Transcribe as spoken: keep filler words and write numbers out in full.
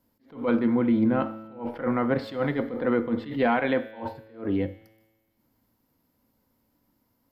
Cristobal de Molina offre una versione che potrebbe conciliare le opposte teorie.